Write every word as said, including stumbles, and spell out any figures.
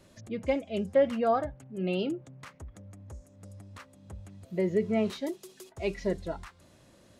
you can enter your name, designation, et cetera.